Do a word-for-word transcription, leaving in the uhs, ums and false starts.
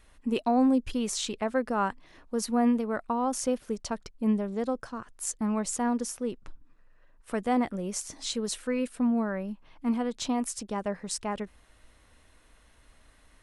The only peace she ever got was when they were all safely tucked in their little cots and were sound asleep. For then, at least, she was free from worry and had a chance to gather her scattered